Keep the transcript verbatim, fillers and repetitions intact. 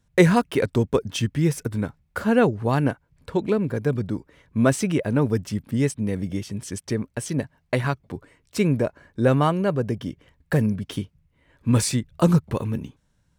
ꯑꯩꯍꯥꯛꯀꯤ ꯑꯇꯣꯞꯄ ꯖꯤ. ꯄꯤ. ꯑꯦꯁ. ꯑꯗꯨꯅ ꯈꯔ ꯋꯥꯅ ꯊꯣꯛꯂꯝꯒꯗꯕꯗꯨ ꯃꯁꯤꯒꯤ ꯑꯅꯧꯕ ꯖꯤ. ꯄꯤ. ꯑꯦꯁ. ꯅꯦꯚꯤꯒꯦꯁꯟ ꯁꯤꯁꯇꯦꯝ ꯑꯁꯤꯅ ꯑꯩꯍꯥꯛꯄꯨ ꯆꯤꯡꯗ ꯂꯝꯃꯥꯡꯅꯕꯗꯒꯤ ꯀꯟꯕꯤꯈꯤ ꯫ ꯃꯁꯤ ꯑꯉꯛꯄ ꯑꯃꯅꯤ !